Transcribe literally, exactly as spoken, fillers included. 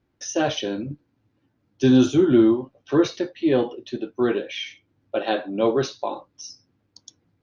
session, Dinizulu first appealed to the British, but had no response.